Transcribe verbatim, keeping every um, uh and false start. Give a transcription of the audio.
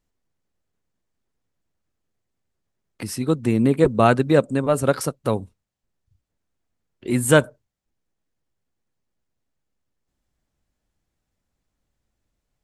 किसी को देने के बाद भी अपने पास रख सकता हूँ? इज्जत।